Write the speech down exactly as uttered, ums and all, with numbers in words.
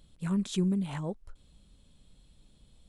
beyond human help?